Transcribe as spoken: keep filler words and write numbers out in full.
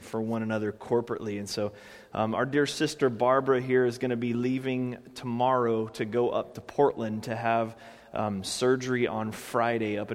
for one another corporately. And so um, our dear sister Barbara here is going to be leaving tomorrow to go up to Portland to have um, surgery on Friday up in